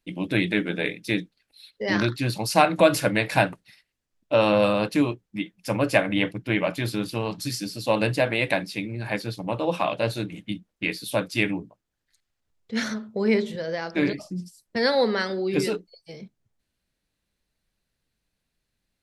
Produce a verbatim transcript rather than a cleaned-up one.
你不对，对不对？就有的对啊，就是从三观层面看，呃，就你怎么讲你也不对吧？就是说，即使是说人家没感情还是什么都好，但是你你也是算介入嘛。对啊，我也觉得呀，反正对，反正我蛮无语的可是诶。